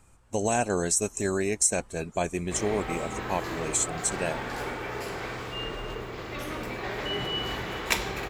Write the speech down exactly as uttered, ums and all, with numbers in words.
The latter is the theory accepted by the majority of the population today.